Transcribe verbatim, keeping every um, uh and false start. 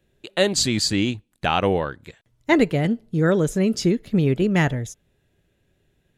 N C C dot org. And again, you're listening to Community Matters.